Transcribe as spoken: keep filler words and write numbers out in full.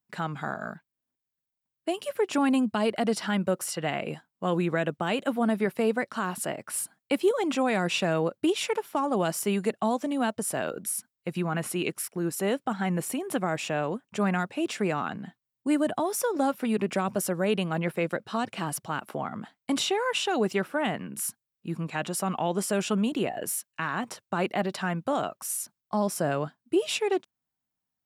come her. Thank you for joining Bite at a Time Books today, while we read a bite of one of your favorite classics. If you enjoy our show, be sure to follow us so you get all the new episodes. If you want to see exclusive behind the scenes of our show, join our Patreon. We would also love for you to drop us a rating on your favorite podcast platform and share our show with your friends. You can catch us on all the social medias at Bite at a Time Books. Also, be sure to